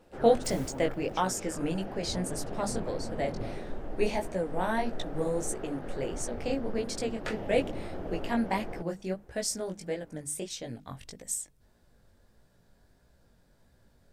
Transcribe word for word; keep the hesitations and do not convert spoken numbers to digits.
important that we ask as many questions as possible so that we have the right wills in place. Okay, we're going to take a quick break. We come back with your personal development session after this.